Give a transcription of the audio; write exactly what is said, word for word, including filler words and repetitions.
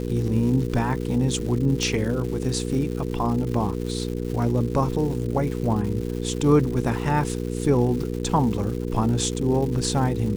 He leaned back in his wooden chair with his feet upon a box, while a bottle of white wine stood with a half-filled tumbler upon a stool beside him.